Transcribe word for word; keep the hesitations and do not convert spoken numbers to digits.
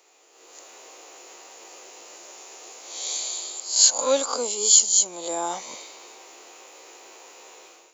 сколько весит земля